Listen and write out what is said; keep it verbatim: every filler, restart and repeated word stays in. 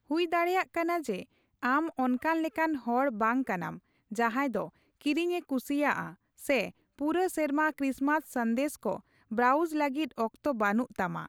ᱦᱩᱭ ᱫᱟᱲᱮᱭᱟᱜ ᱠᱟᱱᱟ ᱡᱮ ᱟᱢ ᱚᱱᱠᱟᱱ ᱞᱮᱠᱟᱱ ᱦᱚᱲ ᱵᱟᱝ ᱠᱟᱱᱟᱢ ᱡᱟᱦᱟᱸᱭ ᱫᱚ ᱠᱤᱨᱤᱧ ᱮ ᱠᱩᱥᱤᱭᱟᱜᱼᱟ ᱥᱮ ᱯᱩᱨᱟᱹ ᱥᱮᱨᱢᱟ ᱠᱨᱤᱥᱢᱟᱥ ᱥᱟᱸᱫᱮᱥ ᱠᱚ ᱵᱨᱟᱩᱡ ᱞᱟᱹᱜᱤᱫ ᱚᱠᱛᱚ ᱵᱟᱹᱱᱩᱜ ᱛᱟᱢᱟ ᱾